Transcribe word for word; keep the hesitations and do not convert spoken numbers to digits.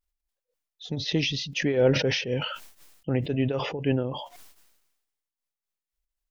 Son siège est situé à Al-Fasher, dans l'État du Darfour du Nord.